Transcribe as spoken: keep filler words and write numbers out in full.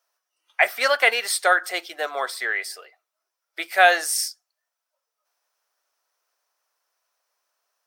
I feel like I need to start taking them more seriously. Because